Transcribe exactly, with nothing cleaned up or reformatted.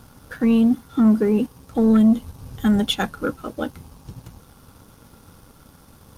Ukraine, Hungary, Poland, and the Czech Republic.